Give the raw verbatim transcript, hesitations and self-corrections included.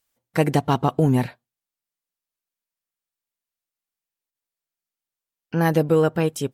когда папа умер. Надо было пойти